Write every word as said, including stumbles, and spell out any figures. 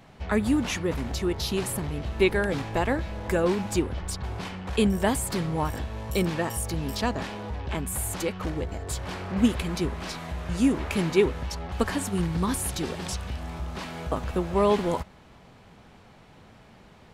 Are you driven to achieve something bigger and better? Go do it. Invest in water, invest in each other, and stick with it. We can do it. You can do it, because we must do it. Look, the world will